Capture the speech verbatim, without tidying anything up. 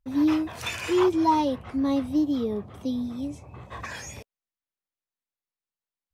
You please like my video, please.